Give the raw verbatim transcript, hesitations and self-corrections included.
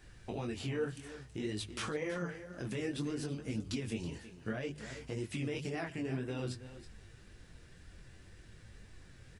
I want to hear is prayer, evangelism, and giving, right? And if you make an acronym of those,